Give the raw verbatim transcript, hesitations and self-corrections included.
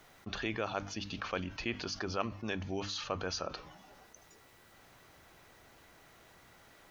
Träger hat sich die Qualität des gesamten Entwurfs verbessert.